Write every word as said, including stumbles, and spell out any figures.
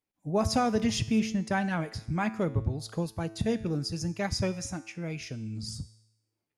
What are the distribution and dynamics of microbubbles caused by turbulences and gas oversaturations?